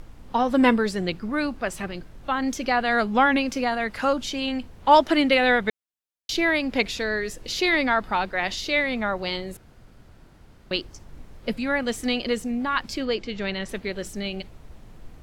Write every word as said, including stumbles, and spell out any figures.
all the members in the group, us having fun together, learning together, coaching, all putting together a video, sharing pictures, sharing our progress, sharing our wins. Wait, if you are listening, it is not too late to join us if you're listening